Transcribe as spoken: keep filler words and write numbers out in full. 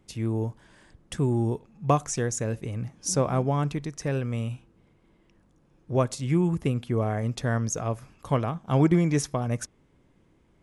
you to box yourself in. Mm-hmm. So I want you to tell me what you think you are in terms of color. And we're doing this for an experience.